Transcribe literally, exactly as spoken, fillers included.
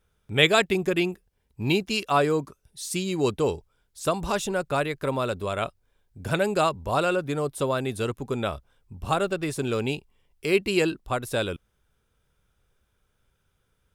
mega tinkering, నీతి ఆయోగ్ సిఇఒతో సంభాషణ కార్యక్రమాల ద్వారా ఘనంగా బాలల దినోత్సవాన్ని జరుపుకున్న భారతదేశంలోని ఎటిఎల్ పాఠశాలలు